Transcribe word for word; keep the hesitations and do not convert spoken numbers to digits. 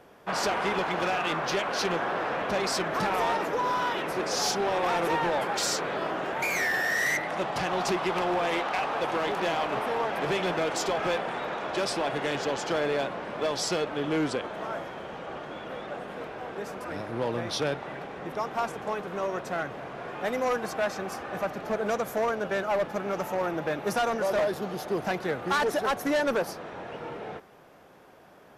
Saki looking for that injection of pace and power. It's slow out of the blocks. The penalty given away at the breakdown. If England don't stop it, just like against Australia, they'll certainly lose it. Listen to me. Uh, Roland said, "You've gone past the point of no return. Any more indiscretions, if I have to put another four in the bin, I will put another four in the bin." Is that understood? That is understood. Thank you. That's, that's the end of it.